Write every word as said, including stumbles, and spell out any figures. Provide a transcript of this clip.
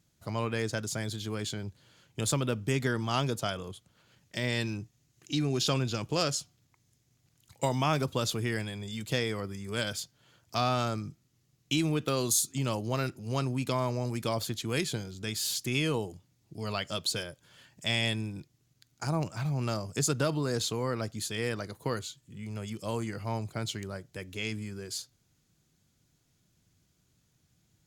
Komodo Days had the same situation. You know, some of the bigger manga titles. And even with Shonen Jump Plus, or Manga Plus we're here in, in the U K or the U S, um, even with those, you know, one one week on, one week off situations, they still were like upset. And I don't I don't know. It's a double-edged sword, like you said. Like, of course, you know, you owe your home country, like, that gave you this